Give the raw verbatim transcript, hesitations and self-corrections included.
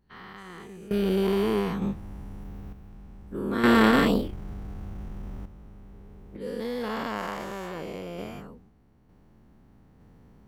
แมลงไม้เลือด